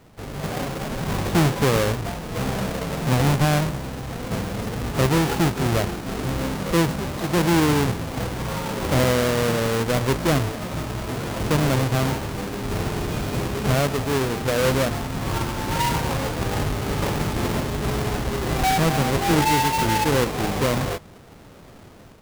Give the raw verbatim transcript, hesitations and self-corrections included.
气血能它还是气虚啊，所以这个是呃两个酱，先浓汤，然后就是调味料，它整个度就是属于这个主观。